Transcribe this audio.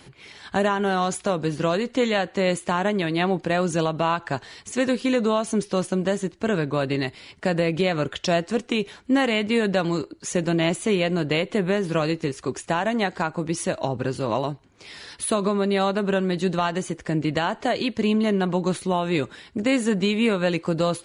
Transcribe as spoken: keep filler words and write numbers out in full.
Rano je ostao bez roditelja, te je staranje o njemu preuzela baka, sve do hiljadu osamsto osamdeset prve. godine, kada je Gevorg četvrti. naredio da mu se donese jedno dete bez roditeljskog staranja kako bi se obrazovalo. Sogomon je odabran među dvadeset kandidata i primljen na bogosloviju, gde je zadivio velikodostojnog